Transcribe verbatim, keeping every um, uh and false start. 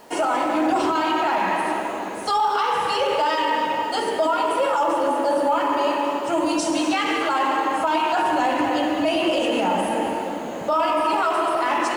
Due to high tides. So I feel that this buoyancy houses is one way through which we can fly, fight the flood in plain areas. Buoyancy houses actually